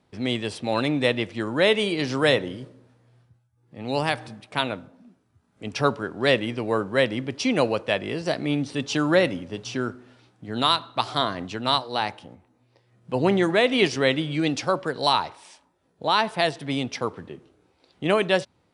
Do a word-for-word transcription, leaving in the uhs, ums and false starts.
with me this morning that if you're ready is ready, and we'll have to kind of interpret ready, the word ready, but you know what that is. That means that you're ready, that you're, you're not behind, you're not lacking. But when you're ready is ready, you interpret life. Life has to be interpreted. You know, it does.